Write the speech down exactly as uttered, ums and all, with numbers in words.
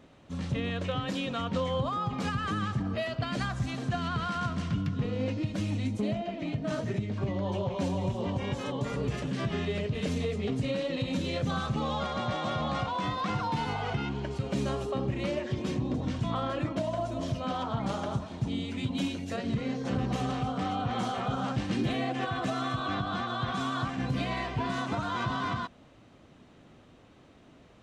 Это ненадолго, это навсегда. Лебеди летели над рекой, лебеди метели не могой. Все так по-прежнему, а любовь ушла, и винить-ка некого, некого, некого.